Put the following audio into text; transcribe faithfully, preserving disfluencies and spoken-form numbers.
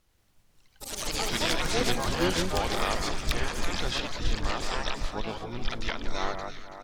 Jede Sportart stellt unterschiedliche Maße und Anforderungen an die Anlage.